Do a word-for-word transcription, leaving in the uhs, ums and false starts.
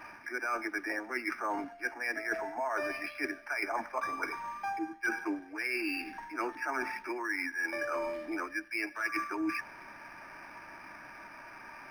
Good, I don't give a damn where you from. Just landed here from Mars. If your shit is tight, I'm fucking with it. It was just the way, you know, telling stories and, um, you know, just being braggadocious.